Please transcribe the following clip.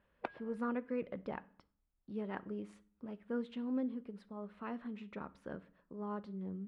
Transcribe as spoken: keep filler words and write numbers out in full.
He was not a great adept, yet at least, like those gentlemen who can swallow five hundred drops of laudanum,